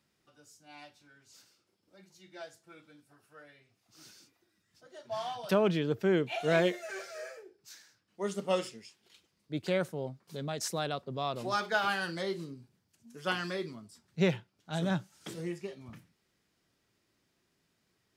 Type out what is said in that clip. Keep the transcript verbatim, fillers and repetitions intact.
The snatchers. Look at you guys pooping for free. Look at Molly. Told you, the poop, right? Where's the posters? Be careful. They might slide out the bottom. Well, I've got Iron Maiden. There's Iron Maiden ones. Yeah, I so, know. So he's getting one.